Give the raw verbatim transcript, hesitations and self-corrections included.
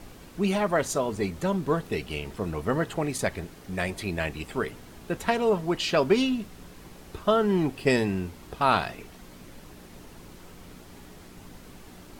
We have ourselves a dumb birthday game from November twenty-second, nineteen ninety-three, the title of which shall be Pumpkin Pie.